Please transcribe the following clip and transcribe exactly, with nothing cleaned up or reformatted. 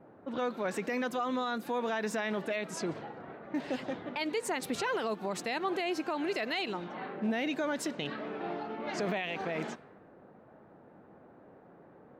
Rookworst. Ik denk dat we allemaal aan het voorbereiden zijn op de erwtensoep. En dit zijn speciale rookworsten, hè? Want deze komen niet uit Nederland. Nee, die komen uit Sydney. Zover ik weet.